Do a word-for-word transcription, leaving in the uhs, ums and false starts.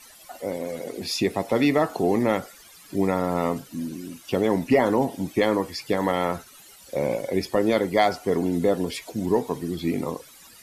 eh, si è fatta viva con una, chiamiamo un piano, un piano che si chiama eh, risparmiare gas per un inverno sicuro, proprio così, no?